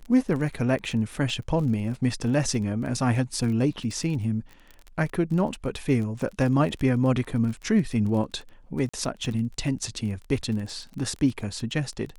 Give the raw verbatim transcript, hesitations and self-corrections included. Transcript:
With the recollection fresh upon me of Mister Lessingham as I had so lately seen him, I could not but feel that there might be a modicum of truth in what, with such an intensity of bitterness, the speaker suggested.